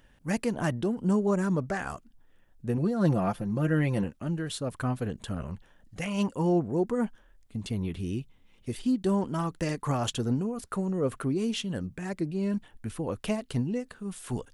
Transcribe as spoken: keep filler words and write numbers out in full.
Reckon I don't know what I'm about." Then wheeling off and muttering in an under-self-confident tone, "Dang old Roper," continued he, "if he don't knock that cross to the north corner of creation and back again before a cat can lick her foot."